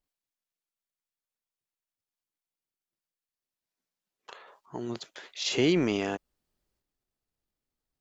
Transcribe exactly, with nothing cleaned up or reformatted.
Anladım. Şey mi ya?